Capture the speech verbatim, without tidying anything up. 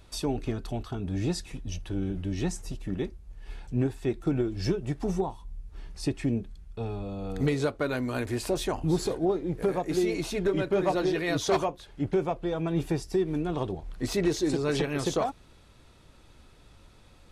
qui est en train de, de, de gesticuler ne fait que le jeu du pouvoir. C'est une... Euh... Mais ils appellent à une manifestation. Vous, ouais, ils peuvent appeler... Ici, ici de maintenant, les appeler, Algériens ils sortent... Peuvent, ils peuvent appeler à manifester maintenant le droit. Ici, les, les Algériens sortent...